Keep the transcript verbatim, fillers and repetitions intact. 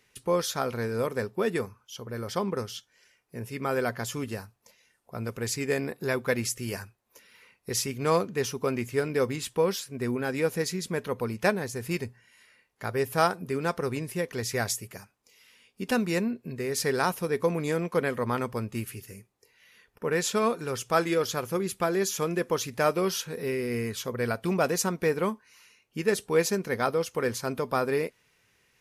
alrededor del cuello, sobre los hombros, encima de la casulla, cuando presiden la Eucaristía. Es signo de su condición de obispos de una diócesis metropolitana, es decir, cabeza de una provincia eclesiástica, y también de ese lazo de comunión con el romano pontífice. Por eso los palios arzobispales son depositados eh, sobre la tumba de San Pedro y después entregados por el Santo Padre